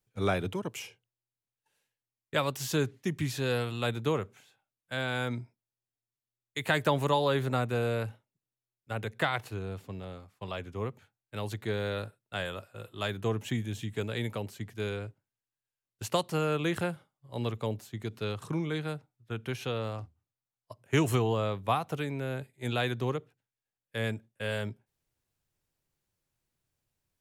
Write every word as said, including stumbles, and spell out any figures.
Leiden-dorps. Ja, wat is uh, typisch uh, Leiden-dorp? Uh, ik kijk dan vooral even naar de, naar de kaart uh, van, uh, van Leiden-dorp. En als ik uh, nou ja, Leiden-dorp zie, dan zie ik aan de ene kant zie ik de, de stad uh, liggen. Aan de andere kant zie ik het uh, groen liggen. Ertussen uh, heel veel uh, water in, uh, in Leiden-dorp. En uh,